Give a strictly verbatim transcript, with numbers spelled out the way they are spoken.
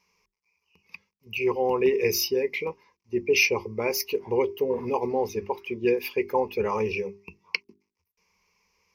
Durant les siècles, des pêcheurs basques, bretons, normands et portugais fréquentent la région.